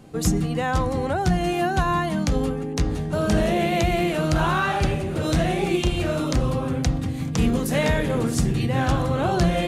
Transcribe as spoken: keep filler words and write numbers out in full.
Or city down, oh lay, oh lie, oh Lord, oh lay, oh lie, oh lay, oh Lord, he will tear your city down, oh lay.